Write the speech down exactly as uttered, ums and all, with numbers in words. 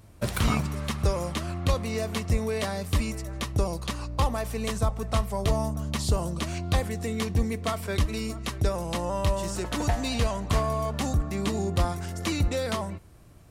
No be everything where I fit talk. All my feelings I put them for one song. Everything you do me perfectly done. She say put me on call, book the Uber, still there on